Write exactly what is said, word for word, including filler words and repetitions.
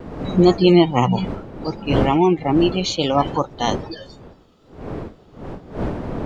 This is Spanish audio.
No tiene rabo, porque Ramón Ramírez se lo ha cortado.